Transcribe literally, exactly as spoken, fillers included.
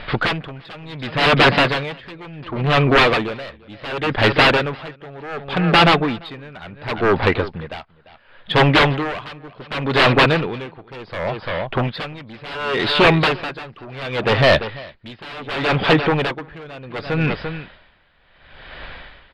북한 동창리 미사일 발사장의 최근 동향과 관련해 미사일을 발사하려는 활동으로 판단하고 있지는 않다고 밝혔습니다. 정경두 한국 국방부 장관은 오늘 국회에서 동창리 미사일 시험 발사장 동향에 대해 미사일 관련 활동이라고 표현하는 것은